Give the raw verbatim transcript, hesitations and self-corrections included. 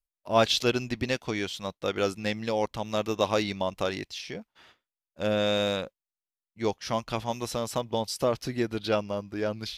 Ağaçların dibine koyuyorsun, hatta biraz nemli ortamlarda daha iyi mantar yetişiyor. Ee, Yok, şu an kafamda sanırsam Don't Starve Together canlandı. Yanlış